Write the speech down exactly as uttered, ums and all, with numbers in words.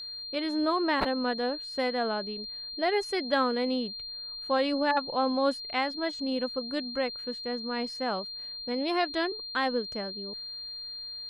It is no matter, mother, said Aladdin. Let us sit down and eat, for you have almost as much need of a good breakfast as myself. When we have done, I will tell you.